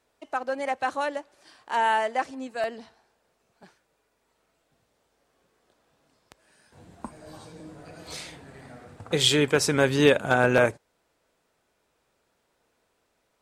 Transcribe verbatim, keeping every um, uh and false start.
par donner la parole à Larry Nivel. J'ai passé ma vie à la